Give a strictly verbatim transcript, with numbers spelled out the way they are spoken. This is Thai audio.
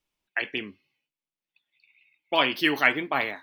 ไอติมปล่อยคิวใครขึ้นไปอ่ะ